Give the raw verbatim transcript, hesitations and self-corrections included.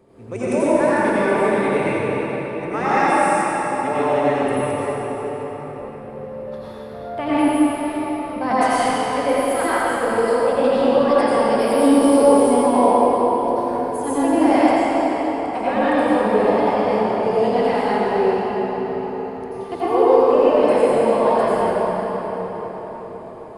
But you don't have to be in my eyes. Thanks, but it is not any more than it seems to anymore. Something that everyone can realize in the family. If I would give it more than